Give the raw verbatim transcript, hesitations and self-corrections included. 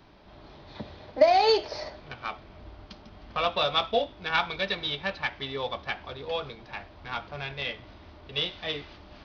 late นะครับพอเราเปิดมาปุ๊บนะครับมันก็จะมีแค่แท็กวิดีโอกับแท็กออดิโอหนึ่งแท็กนะครับเท่านั้นเองทีนี้ไอ